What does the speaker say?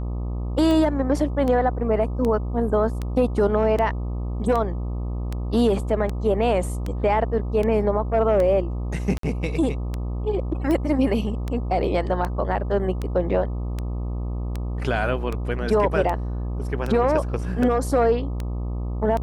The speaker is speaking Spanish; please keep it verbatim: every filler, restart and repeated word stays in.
Y a mí me sorprendió la primera vez que jugué con el dos que yo no era John. Y este man, ¿quién es? Este Arthur, ¿quién es? No me acuerdo de él. y, y me terminé encariñando más con Arthur ni que con John. Claro, por, bueno, es yo, que, mira, es que pasan yo muchas cosas. No soy